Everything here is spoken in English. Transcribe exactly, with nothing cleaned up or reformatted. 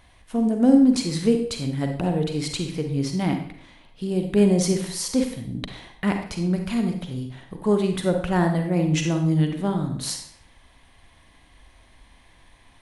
From the moment his victim had burrowed his teeth in his neck, he had been as if stiffened, acting mechanically, according to a plan arranged long in advance.